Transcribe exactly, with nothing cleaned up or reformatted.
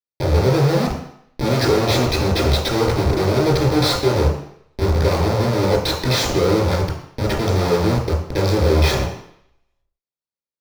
On the other hand, each also teaches taught with inimitable skill, with God and not to be swallowed up into a world of desolation.